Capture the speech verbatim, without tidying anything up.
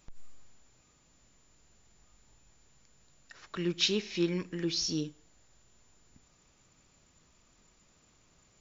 включи фильм люси